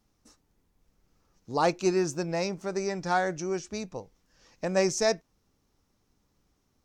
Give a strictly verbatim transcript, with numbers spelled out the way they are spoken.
like it is the name for the entire Jewish people. And they said,